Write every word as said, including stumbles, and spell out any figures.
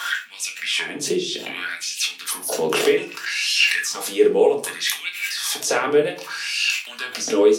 was etwas Schönes ist. Ja. Wir haben es jetzt hundertfünfzig Mal gespielt. Jetzt noch vier Mal und dann ist gut für zehn Monate. Und etwas Neues